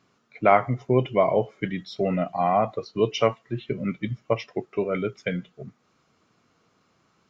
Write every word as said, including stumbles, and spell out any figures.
Klagenfurt war auch für die Zone A das wirtschaftliche und infrastrukturelle Zentrum.